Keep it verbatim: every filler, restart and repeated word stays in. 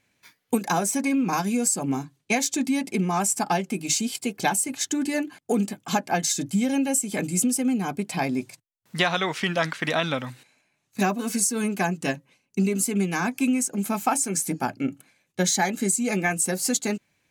Und außerdem Mario Sommer. Er studiert im Master Alte Geschichte Klassikstudien und hat als Studierender sich an diesem Seminar beteiligt. Ja, hallo, vielen Dank für die Einladung. Frau Professorin Ganter, in dem Seminar ging es um Verfassungsdebatten. Das scheint für Sie ein ganz selbstverständlich.